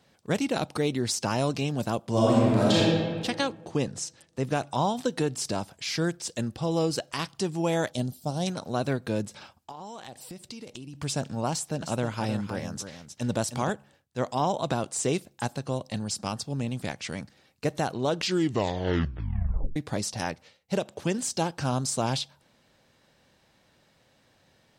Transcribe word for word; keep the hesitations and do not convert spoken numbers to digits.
Ready to upgrade your style game without blowing your budget? Check out Quince. They've got all the good stuff, shirts and polos, activewear and fine leather goods, all at fifty to eighty percent less than other high-end brands. And the best part? They're all about safe, ethical, and responsible manufacturing. Get that luxury vibe price tag. Hit up quince.com slash